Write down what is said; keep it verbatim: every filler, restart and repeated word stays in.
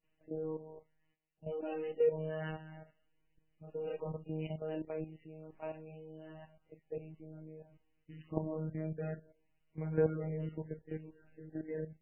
Experiencia, como